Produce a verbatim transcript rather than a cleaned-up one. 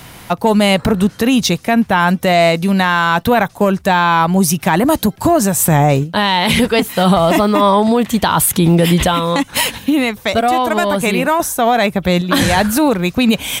come produttrice e cantante di una tua raccolta musicale, ma tu cosa sei? Eh, questo sono multitasking, diciamo. In effetti, ci ho trovato sì. che eri rossa, ora hai i capelli azzurri, quindi